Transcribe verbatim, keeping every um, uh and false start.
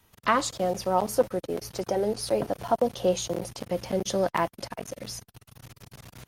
Ashcans were also produced to demonstrate the publications to potential advertisers.